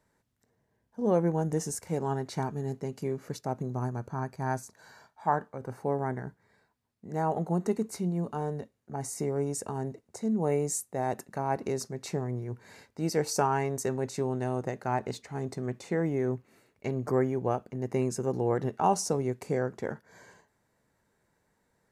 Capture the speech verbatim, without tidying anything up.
Hello, everyone. This is Kaylana Chapman, and thank you for stopping by my podcast, Heart of the Forerunner. Now, I'm going to continue on my series on ten ways that God is maturing you. These are signs in which you will know that God is trying to mature you and grow you up in the things of the Lord and also your character.